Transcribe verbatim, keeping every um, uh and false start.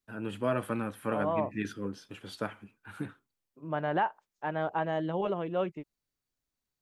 انا مش بعرف انا اتفرج على الجيم اه بلايز خالص، مش بستحمل. ما انا لا، انا انا اللي هو الهايلايتد